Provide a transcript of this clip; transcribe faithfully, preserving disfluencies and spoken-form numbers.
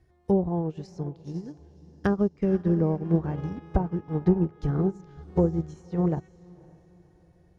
Orange sanguine, un recueil de Laure Morali paru en deux mille quinze aux éditions Lapin.